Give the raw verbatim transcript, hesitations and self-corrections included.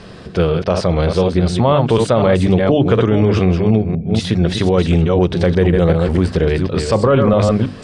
Это та самая золгенсма, тот самый один укол, который нужен, ну, действительно всего один, вот, и тогда ребенок выздоровеет. Собрали на ассамблее.